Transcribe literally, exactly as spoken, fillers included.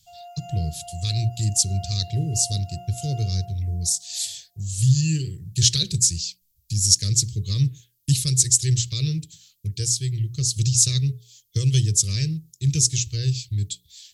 abläuft. Wann geht so ein Tag los? Wann geht eine Vorbereitung los? Wie gestaltet sich dieses ganze Programm? Ich fand es extrem spannend und deswegen, Lukas, würde ich sagen, hören wir jetzt rein in das Gespräch mit